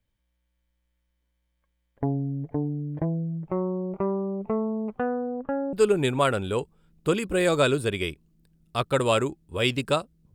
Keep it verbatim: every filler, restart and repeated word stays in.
నిర్మాణంలో తొలి ప్రయోగాలు జరిగాయి. అక్కడ వారు వైదిక